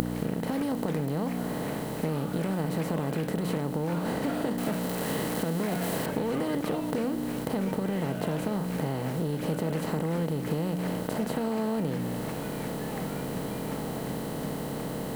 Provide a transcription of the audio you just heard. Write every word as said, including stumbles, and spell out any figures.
편이었거든요. 네, 일어나셔서 라디오 들으시라고. 그런데 오늘은 조금 템포를 낮춰서 네, 이 계절에 잘 어울리게 천천히